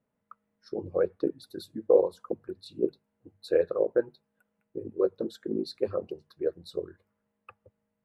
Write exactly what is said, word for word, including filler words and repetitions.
Schon heute ist es überaus kompliziert und zeitraubend, wenn ordnungsgemäß gehandelt werden soll.